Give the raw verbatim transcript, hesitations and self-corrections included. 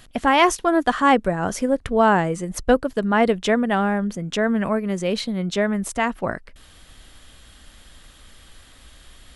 If I asked one of the highbrows, he looked wise and spoke of the might of German arms and German organization and German staff work.